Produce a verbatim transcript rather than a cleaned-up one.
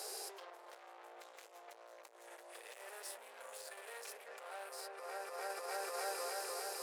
Eres mi luz, eres mi paz.